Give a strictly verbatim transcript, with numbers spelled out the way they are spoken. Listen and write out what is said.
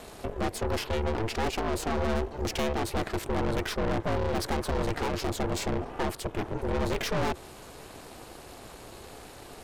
Die zugeschriebenen Streicherensemble bestehend aus Lehrkräften der Musikschule, um das Ganze musikalisch noch so ein bisschen aufzupeppen. Die Musikschule